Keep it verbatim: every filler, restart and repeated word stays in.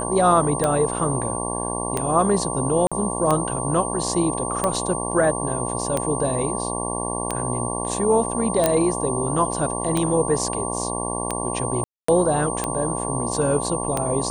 let the army die of hunger. The armies of the Northern Front have not received a crust of bread now for several days, and in two or three days they will not have any more biscuits, which are being rolled out to them from reserve supplies